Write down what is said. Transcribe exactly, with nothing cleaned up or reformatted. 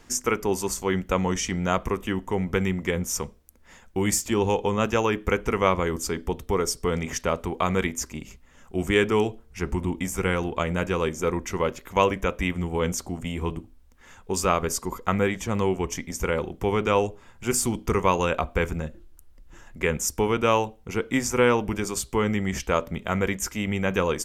stretol so svojím tamojším náprotivkom Benim Gensom. Uistil ho o naďalej pretrvávajúcej podpore Spojených štátov amerických. Uviedol, že budú Izraelu aj naďalej zaručovať kvalitatívnu vojenskú výhodu. O záväzkoch Američanov voči Izraelu povedal, že sú trvalé a pevné. Gentz povedal, že Izrael bude so Spojenými štátmi americkými naďalej